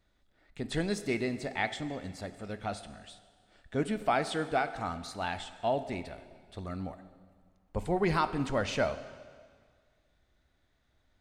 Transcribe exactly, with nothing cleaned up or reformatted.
can turn this data into actionable insight for their customers. Go to Fiserv.com slash all data to learn more. Before we hop into our show,